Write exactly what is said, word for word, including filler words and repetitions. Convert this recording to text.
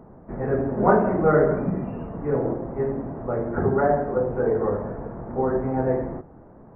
And if once you learn each, you know, in like correct, let's say, or organic